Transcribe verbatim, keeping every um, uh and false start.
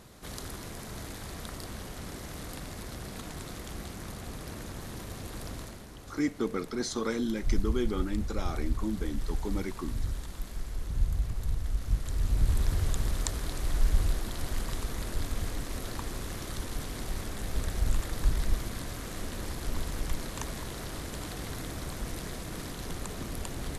Scritto per tre sorelle che dovevano entrare in convento come reclute.